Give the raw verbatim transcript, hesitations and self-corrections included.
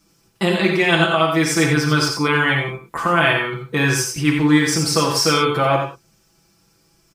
And again, obviously his most glaring crime is he believes himself so God